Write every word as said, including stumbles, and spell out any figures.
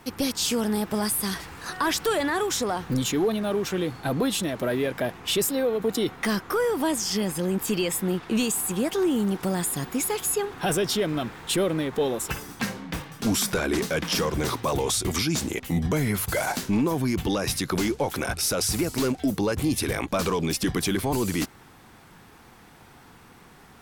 Опять черная полоса. А что я нарушила? Ничего не нарушили. Обычная проверка. Счастливого пути. Какой у вас жезл интересный. Весь светлый и не полосатый совсем. А зачем нам черные полосы? Устали от черных полос в жизни? БФК. Новые пластиковые окна со светлым уплотнителем. Подробности по телефону двести.